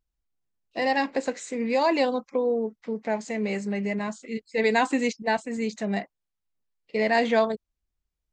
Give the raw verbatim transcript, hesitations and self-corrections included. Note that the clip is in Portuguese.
Ele era uma pessoa que se via olhando pro, pro, pra você mesmo. Ele é narci- você vê narcisista, narcisista, né? Que ele era jovem.